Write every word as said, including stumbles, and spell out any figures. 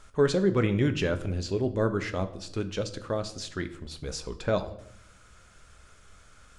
Of course, everybody knew Jeff and his little barber shop that stood just across the street from Smith's Hotel.